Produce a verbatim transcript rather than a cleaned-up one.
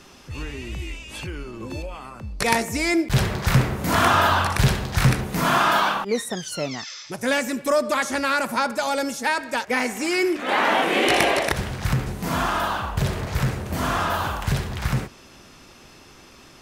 three, two, one. جاهزين؟ لسه مش سامع. ما انت لازم تردوا عشان اعرف هبدأ ولا مش هبدأ. جاهزين؟ جاهزين.